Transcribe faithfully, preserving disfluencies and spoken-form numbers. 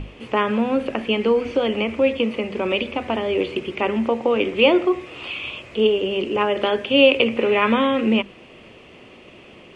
Estamos haciendo uso del network en Centroamérica para diversificar un poco el riesgo. Eh, la verdad que el programa me